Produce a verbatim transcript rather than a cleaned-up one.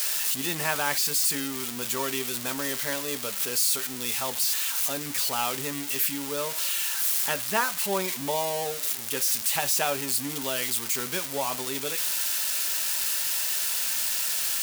You didn't have access to the majority of his memory, apparently, but this certainly helped uncloud him, if you will. At that point, Maul gets to test out his new legs, which are a bit wobbly, but it